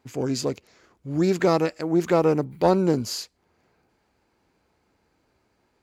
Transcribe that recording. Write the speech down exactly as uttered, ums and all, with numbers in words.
before. He's like, we've got a, we've got an abundance